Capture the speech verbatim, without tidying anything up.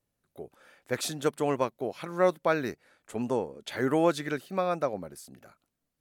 백신 접종을 받고 하루라도 빨리 좀 더 자유로워지기를 희망한다고 말했습니다.